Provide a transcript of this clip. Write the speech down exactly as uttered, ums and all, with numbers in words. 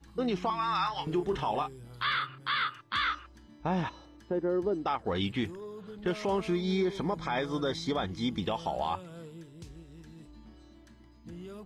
等你刷完碗，我们就不吵了。哎呀，在这儿问大伙儿一句，这双十一什么牌子的洗碗机比较好啊？